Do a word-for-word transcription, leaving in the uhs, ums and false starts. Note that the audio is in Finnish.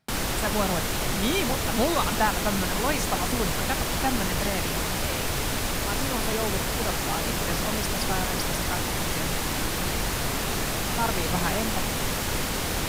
Sä vuoroit, niin, mutta mulla on täällä tämmönen loistava suunnitelma. Kato, tämmönen treeni on ei. Vaan silloin sä joudut pudottaa itsesi omista sfääreistä se kaikkea. Tarvii vähän empatiaa.